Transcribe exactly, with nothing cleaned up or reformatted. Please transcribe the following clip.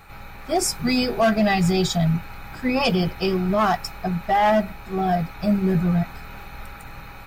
This reorganization created a lot of bad blood in Liberec.